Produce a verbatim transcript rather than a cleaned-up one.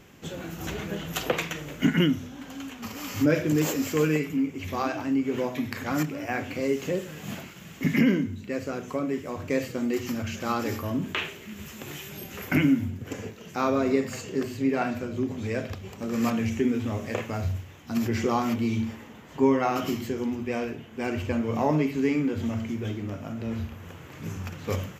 Ich möchte mich entschuldigen, ich war einige Wochen krank, erkältet. Deshalb konnte ich auch gestern nicht nach Stade kommen. Aber jetzt ist es wieder ein Versuch wert. Also meine Stimme ist noch etwas angeschlagen. Die Gorati-Zeremonie werde ich dann wohl auch nicht singen. Das macht lieber jemand anderes. So.